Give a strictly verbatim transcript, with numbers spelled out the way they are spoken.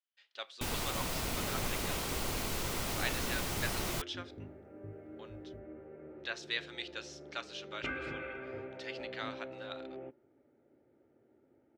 Ich glaube, so muss man auch ein bisschen drüber nachdenken. Das eine ist ja besser zu wirtschaften und das wäre für mich das klassische Beispiel von Techniker hat eine